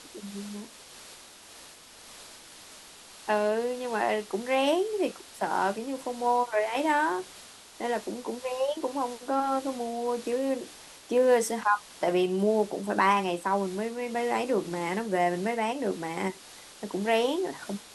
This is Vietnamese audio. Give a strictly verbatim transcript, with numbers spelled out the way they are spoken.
Ừm. Ừ, nhưng mà cũng rén thì cũng sợ, kiểu như, FOMO rồi ấy đó, nên là cũng cũng rén, cũng hông có có mua chứ chứ sẽ hông, tại vì mua cũng phải ba ngày sau mình mới mới mới ấy được mà, nó về mình mới bán được mà, nên cũng rén, không